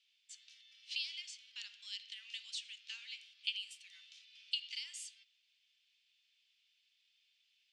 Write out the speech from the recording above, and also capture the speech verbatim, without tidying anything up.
fieles para poder tener un negocio rentable en Instagram. Y tres,